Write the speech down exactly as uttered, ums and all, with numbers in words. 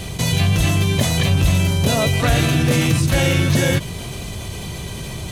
The friendly stranger.